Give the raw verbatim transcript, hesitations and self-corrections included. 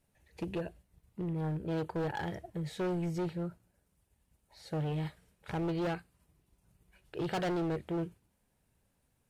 tiga ni kuya so easy sorry ya familia ikada ni metu